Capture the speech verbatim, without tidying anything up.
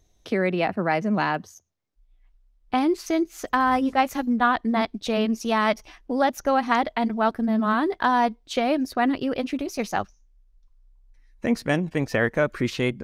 security at Horizon Labs. And since uh, you guys have not met James yet, let's go ahead and welcome him on. Uh, James, why don't you introduce yourself? Thanks, Ben. Thanks, Erica. Appreciate